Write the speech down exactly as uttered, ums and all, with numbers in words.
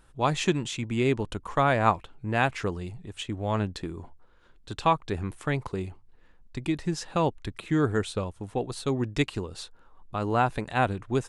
Why shouldn't she be able to cry out naturally if she wanted to, to talk to him frankly, to get his help to cure herself of what was so ridiculous by laughing at it with